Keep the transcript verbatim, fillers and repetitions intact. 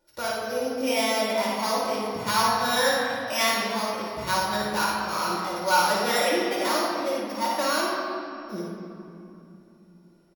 from LinkedIn and Health Empower and health empower dot com as well. Is there anything else you didn't touch on?